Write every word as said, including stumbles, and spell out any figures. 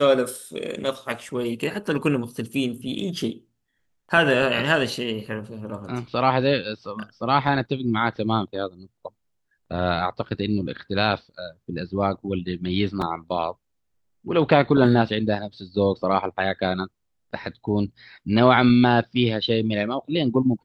نسولف، نضحك شوي كذا، حتى لو كنا مختلفين في اي شيء. هذا يعني هذا الشيء حلو في أه، علاقتي. صراحة ده صراحة أنا أتفق معاك تمام في هذا النقطة. آه، أعتقد إنه الاختلاف آه، في الأذواق هو اللي يميزنا عن بعض. ولو كان كل الناس عندها نفس الذوق، صراحة الحياة كانت حتكون نوعا ما فيها شيء من، ما خلينا نقول